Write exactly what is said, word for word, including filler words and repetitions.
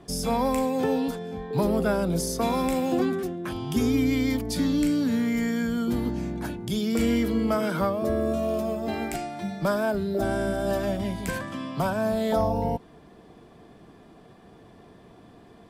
Song, more than a song, I give to you. I give my heart, my life, my all.